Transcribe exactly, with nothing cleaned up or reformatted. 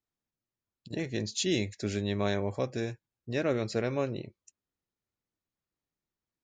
"Niech więc ci, którzy nie mają ochoty, nie robią ceremonii."